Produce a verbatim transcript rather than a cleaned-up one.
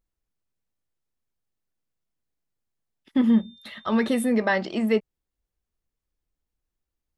Ama kesinlikle bence izlediğim